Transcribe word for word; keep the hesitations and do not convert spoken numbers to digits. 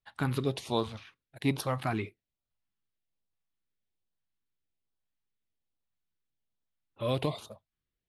كان ذا جاد فازر، اكيد اتفرجت عليه. اه تحفه.